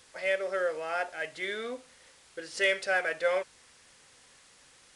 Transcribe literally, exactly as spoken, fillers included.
handle her a lot. I do, but at the same time I don't.